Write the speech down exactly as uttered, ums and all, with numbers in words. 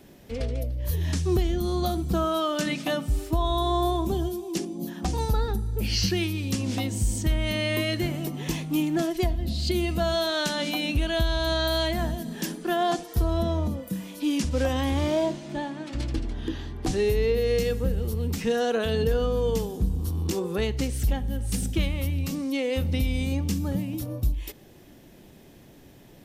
Меланхоликофоном нашей беседе, ненавязчиво играя про то и про это. Ты был королем в этой сказке невинной,